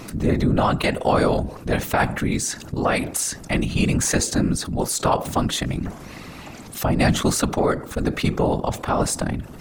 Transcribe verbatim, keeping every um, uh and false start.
they do not get oil, their factories, lights, and heating systems will stop functioning. Financial support for the people of Palestine.